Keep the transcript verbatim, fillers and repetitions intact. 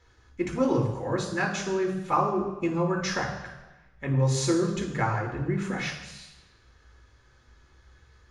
It will, of course, naturally follow in our track and will serve to guide and refresh us.